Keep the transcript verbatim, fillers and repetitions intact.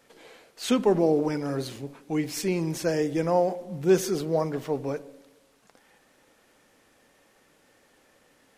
Super Bowl winners we've seen say, you know, this is wonderful, but